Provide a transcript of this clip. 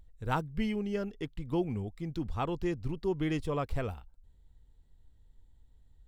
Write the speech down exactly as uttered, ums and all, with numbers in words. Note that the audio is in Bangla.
রাগবি ইউনিয়ন একটি গৌণ কিন্তু ভারতে দ্রুত বেড়ে চলা খেলা।